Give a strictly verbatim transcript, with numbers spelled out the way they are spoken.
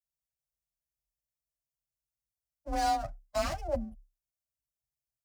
Well, I would